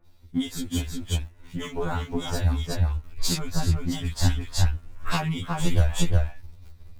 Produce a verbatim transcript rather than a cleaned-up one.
이순신, 윤보라, 이자영, 지문산, 이일찬, 한이, 최결,